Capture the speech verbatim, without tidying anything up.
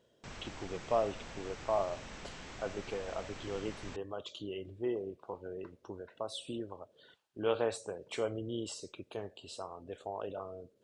qui pouvaient pas, qui pouvaient pas, avec, euh, avec le rythme des matchs qui est élevé, ils pouvaient, ils pouvaient pas suivre le reste. Tchouaméni, c'est quelqu'un qui s'en défend, il a un